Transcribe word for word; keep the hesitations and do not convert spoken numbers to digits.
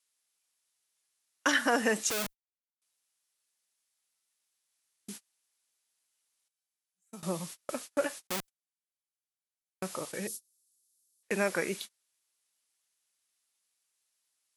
Çokなんか、え、え、なんか、いき